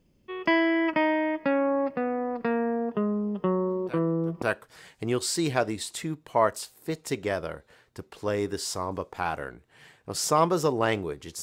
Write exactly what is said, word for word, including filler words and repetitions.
And you'll see how these two parts fit together to play the samba pattern. Now, samba is a language. It's